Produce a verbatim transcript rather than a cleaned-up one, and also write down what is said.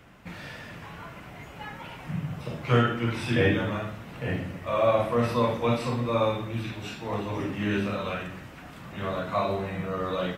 Kurt, good to see hey. you again, man. Hey. Uh, first off, what's some of the musical scores over the years that, like, you know, like Halloween or like